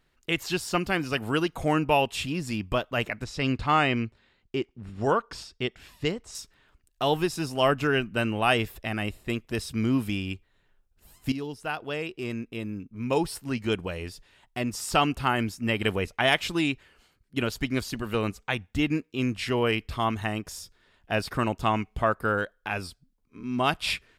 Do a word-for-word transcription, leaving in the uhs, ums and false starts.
it's just sometimes it's like really cornball cheesy, but like at the same time, it works, it fits. Elvis is larger than life, and I think this movie feels that way in in mostly good ways and sometimes negative ways. I actually, you know, speaking of supervillains, I didn't enjoy Tom Hanks as Colonel Tom Parker as much.